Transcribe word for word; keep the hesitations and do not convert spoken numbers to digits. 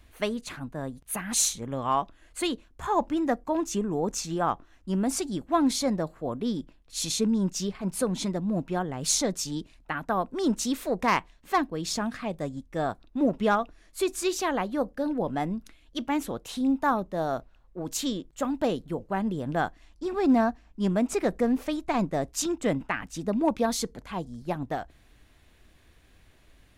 非常的扎实了哦。所以炮兵的攻击逻辑哦，你们是以旺盛的火力实施命击和纵深的目标来射击，达到命击覆盖范围伤害的一个目标。所以接下来又跟我们一般所听到的武器装备有关联了，因为呢，你们这个跟飞弹的精准打击的目标是不太一样的。